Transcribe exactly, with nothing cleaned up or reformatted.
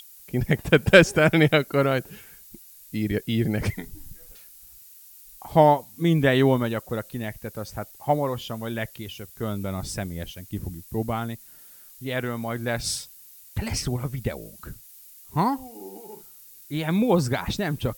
kinek te tesztelni akar rajt, írja, ír nekünk. Ha minden jól megy, akkor a Kinectet azt hát hamarosan vagy legkésőbb Kölnben azt személyesen ki fogjuk próbálni. Ugye erről majd lesz, lesz róla videónk. Ha? Ilyen mozgás, nem csak